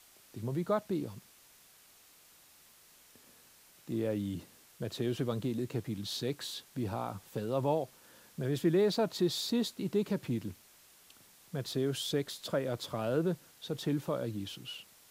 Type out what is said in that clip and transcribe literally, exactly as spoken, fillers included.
Det må vi godt bede om. Det er i Matthæus evangeliet kapitel seks, vi har fader vor. Men hvis vi læser til sidst i det kapitel, Matthæus seks treogtredive, så tilføjer Jesus: